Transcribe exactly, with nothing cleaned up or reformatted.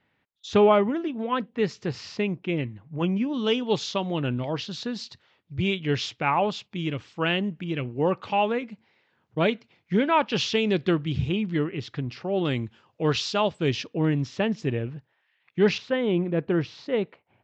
So I really want this to sink in. When you label someone a narcissist, be it your spouse, be it a friend, be it a work colleague, right? You're not just saying that their behavior is controlling or selfish or insensitive. You're saying that they're sick